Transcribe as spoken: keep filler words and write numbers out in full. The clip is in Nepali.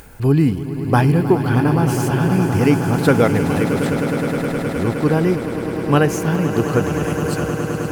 भोलि बाहिरको खानामा साह्रै धेरै खर्च गर्ने भएको छ। यो कुराले मलाई साह्रै दुःख दिइरहेको छ।